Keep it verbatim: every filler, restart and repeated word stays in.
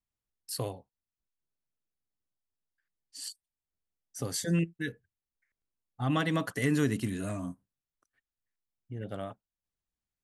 そう。しそう、旬で余りまくってエンジョイできるじゃん。いや、だから、